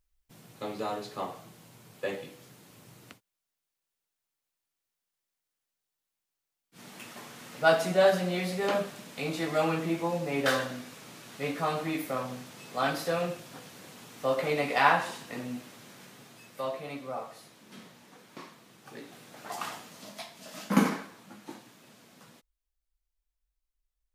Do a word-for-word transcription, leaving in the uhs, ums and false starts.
Comes out as come. Thank you. About two thousand years ago, ancient Roman people made, um, made concrete from limestone, volcanic ash, and volcanic rocks. Wait.